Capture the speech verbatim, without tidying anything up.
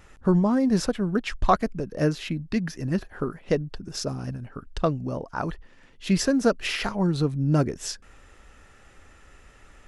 Her mind is such a rich pocket that as she digs in it, her head to the side and her tongue well out, she sends up showers of nuggets.